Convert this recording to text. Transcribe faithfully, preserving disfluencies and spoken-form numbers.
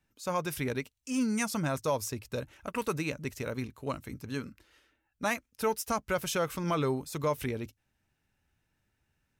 så hade Fredrik inga som helst avsikter att låta det diktera villkoren för intervjun. Nej, trots tappra försök från Malou så gav Fredrik